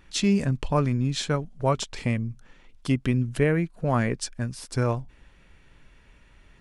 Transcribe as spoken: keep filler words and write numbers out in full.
Chi and Polynesia watched him, keeping very quiet and still.